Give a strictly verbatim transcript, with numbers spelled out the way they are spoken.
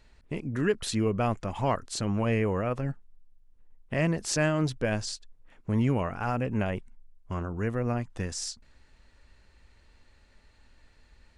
It grips you about the heart some way or other, and it sounds best when you are out at night on a river like this.